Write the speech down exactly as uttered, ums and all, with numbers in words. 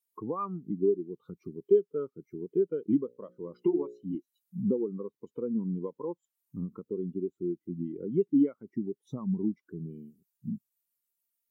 к вам и говорю, вот хочу вот это, хочу вот это, либо спрашиваю, а что у вас есть? Довольно распространенный вопрос, который интересует людей. А если я хочу вот сам ручками